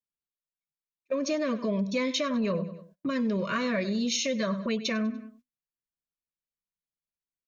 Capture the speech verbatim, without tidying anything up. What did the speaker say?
中间的拱肩上有曼努埃尔一世的徽章。